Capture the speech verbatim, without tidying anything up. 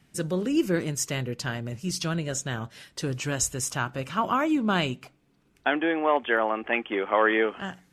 He's a believer in Standard Time, and he's joining us now to address this topic. How are you, Mike? I'm doing well, Geraldine. Thank you. How are you? Uh,